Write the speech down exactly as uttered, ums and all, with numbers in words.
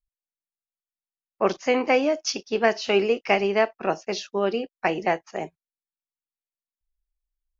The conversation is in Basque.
Portzentaia txiki bat soilik ari da prozesu hori pairatzen.